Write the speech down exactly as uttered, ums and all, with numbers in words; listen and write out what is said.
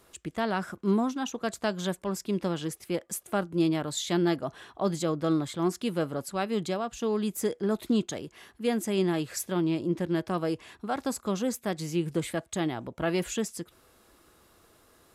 W szpitalach można szukać także w Polskim Towarzystwie Stwardnienia Rozsianego. Oddział dolnośląski we Wrocławiu działa przy ulicy Lotniczej. Więcej na ich stronie internetowej. Warto skorzystać z ich doświadczenia, bo prawie wszyscy,